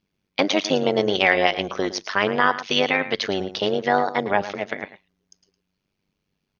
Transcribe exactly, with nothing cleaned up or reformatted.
Entertainment in the area includes Pine Knob Theater between Caneyville and Rough River.